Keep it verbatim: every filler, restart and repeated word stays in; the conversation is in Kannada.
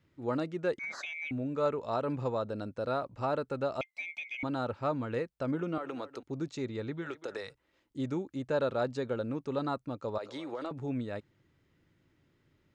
ಒಣಗಿದ ಮುಂಗಾರು ಆರಂಭವಾದ ನಂತರ ಭಾರತದ ಗಮನಾರ್ಹ ಮಳೆ ತಮಿಳುನಾಡು ಮತ್ತು ಪುದುಚೇರಿಯಲ್ಲಿ ಬೀಳುತ್ತದೆ, ಇದು ಇತರ ರಾಜ್ಯಗಳನ್ನು ತುಲನಾತ್ಮಕವಾಗಿ ಒಣಭೂಮಿಯಾಗಿ